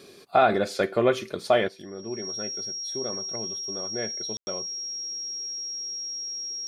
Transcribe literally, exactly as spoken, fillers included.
Ajakirjas Psychological Science ilmunud uurimus näitas, et suuremat rahuldust tunnevad need, kes osalevad